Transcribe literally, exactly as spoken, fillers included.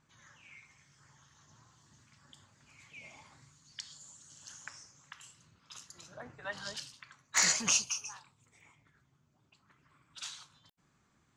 Đánh thì đánh hơi.